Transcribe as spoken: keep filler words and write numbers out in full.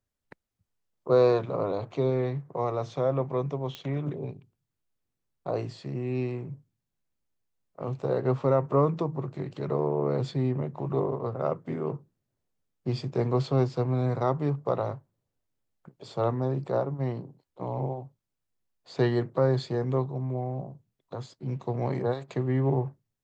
Pues la verdad es que ojalá sea lo pronto posible. Ahí sí, me gustaría que fuera pronto porque quiero ver si me curo rápido y si tengo esos exámenes rápidos para empezar a medicarme y no seguir padeciendo como las incomodidades que vivo